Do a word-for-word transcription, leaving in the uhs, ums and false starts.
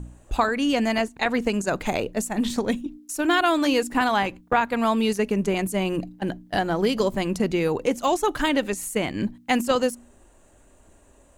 party, and then as everything's okay, essentially. So not only is kind of like rock and roll music and dancing an, an illegal thing to do, it's also kind of a sin. And so this